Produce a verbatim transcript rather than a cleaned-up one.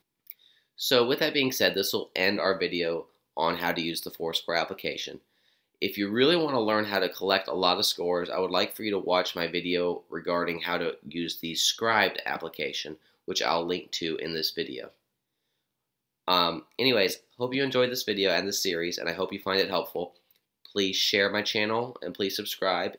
So with that being said, this will end our video on how to use the Foursquare application. If you really want to learn how to collect a lot of scores, I would like for you to watch my video regarding how to use the Scribd application, which I'll link to in this video. Um, anyways, hope you enjoyed this video and this series, and I hope you find it helpful. Please share my channel and please subscribe.